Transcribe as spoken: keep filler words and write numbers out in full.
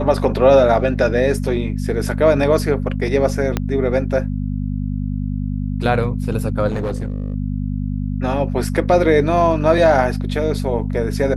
más controlada la venta de esto y se les acaba el negocio porque ya va a ser libre venta. Claro, se les acaba el negocio. No, pues qué padre, no, no había escuchado eso que decía de